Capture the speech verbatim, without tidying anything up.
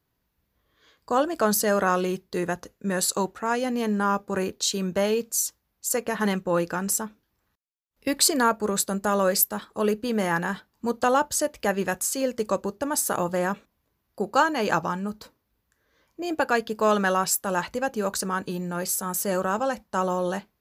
Kolmikon seuraan liittyivät myös O'Brienien naapuri Jim Bates sekä hänen poikansa. Yksi naapuruston taloista oli pimeänä, mutta lapset kävivät silti koputtamassa ovea. Kukaan ei avannut. Niinpä kaikki kolme lasta lähtivät juoksemaan innoissaan seuraavalle talolle,